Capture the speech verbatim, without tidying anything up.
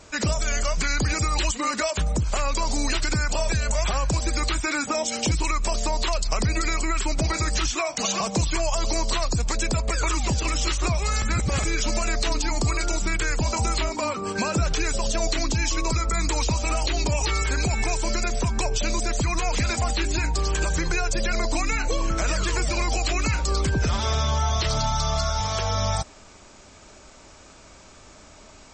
Attention, un contrat, cette petite appel va nous sortir le chuche là. Je joue pas les bandits, on connaît ton C D, vendeur de vingt balles. Maladie est sorti en condi, je suis dans le bendo, chance de la rumba. Les mots sont que des flocons, chez nous c'est violent, rien n'est falsifié. La F B A dit qu'elle me connaît, elle a kiffé sur le gros bonnet.